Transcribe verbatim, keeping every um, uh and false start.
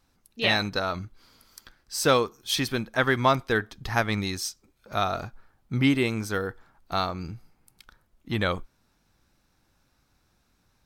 Yeah. And um, so she's been, every month they're having these uh, meetings or, um, you know,